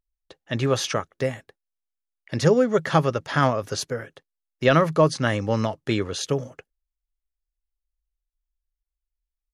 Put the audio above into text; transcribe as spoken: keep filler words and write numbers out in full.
and you are struck dead. Until we recover the power of the Spirit, the honor of God's name will not be restored.